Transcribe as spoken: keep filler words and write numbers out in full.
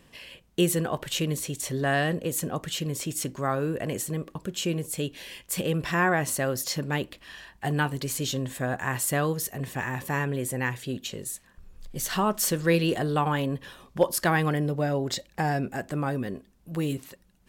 is an opportunity to learn, it's an opportunity to grow, and it's an opportunity to empower ourselves to make another decision for ourselves and for our families and our futures. It's hard to really align what's going on in the world um, at the moment with